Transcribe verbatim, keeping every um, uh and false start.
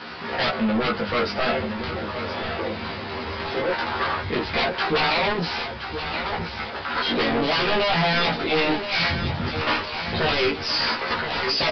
happened to work the first time. It's got twelve and one and a half inch plates.